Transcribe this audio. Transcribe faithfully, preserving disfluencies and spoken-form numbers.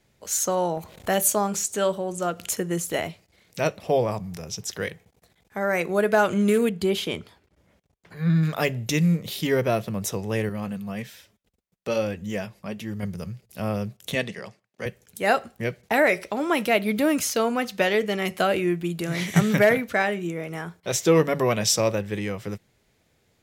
Soul. That song still holds up to this day. That whole album does. It's great. All right. What about New Edition? Mm, I didn't hear about them until later on in life. But yeah, I do remember them. Uh, Candy Girl, right? Yep. Yep. Eric, oh my God, you're doing so much better than I thought you would be doing. I'm very proud of you right now. I still remember when I saw that video for the